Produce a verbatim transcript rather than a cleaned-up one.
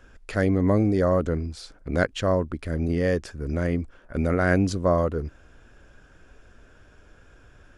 came among the Ardens, and that child became the heir to the name and the lands of Arden.